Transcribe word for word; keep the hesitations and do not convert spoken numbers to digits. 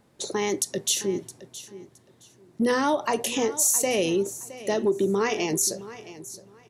plant a tree. Now I can't say that would be my answer.